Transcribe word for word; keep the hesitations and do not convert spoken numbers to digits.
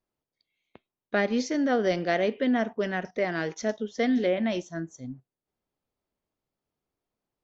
Parisen dauden garaipen arkuen artean altxatu zen lehena izan zen.